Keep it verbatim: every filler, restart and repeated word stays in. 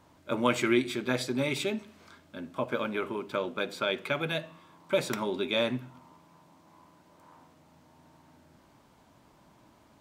And once you reach your destination, then pop it on your hotel bedside cabinet, press and hold again,